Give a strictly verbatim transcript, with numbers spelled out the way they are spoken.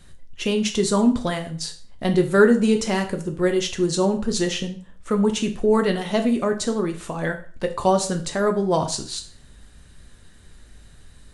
changed his own plans, and diverted the attack of the British to his own position, from which he poured in a heavy artillery fire that caused them terrible losses.